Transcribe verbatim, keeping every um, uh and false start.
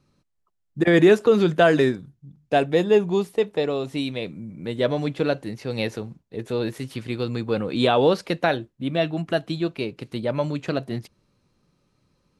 Deberías consultarles. Tal vez les guste, pero sí, me, me llama mucho la atención eso. Eso, ese chifrijo es muy bueno. ¿Y a vos qué tal? Dime algún platillo que, que te llama mucho la atención.